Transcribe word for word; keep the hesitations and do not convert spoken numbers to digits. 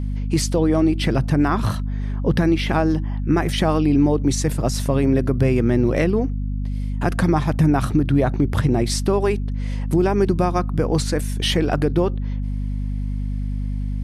היסטוריונית של התנ"ך, אותה נשאל מה אפשר ללמוד מספר הספרים לגבי ימינו אלו, עד כמה התנ"ך מדויק מבחינה היסטורית, ואולי מדובר רק באוסף של אגדות